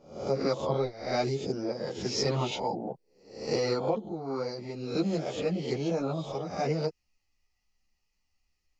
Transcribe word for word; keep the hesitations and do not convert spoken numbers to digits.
اتفرج عليه في في السينما ان شاء الله. برضو من ضمن الافلام الجميله اللي انا اتفرجت عليها